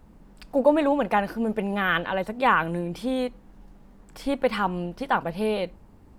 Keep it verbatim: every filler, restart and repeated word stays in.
กูก็ไม่รู้เหมือนกันคือมันเป็นงานอะไรสักอย่างนึงที่ที่ไปทำที่ต่างประเทศ